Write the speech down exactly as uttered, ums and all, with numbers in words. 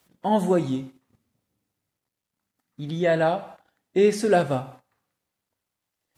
envoyé. Il y alla et se lava.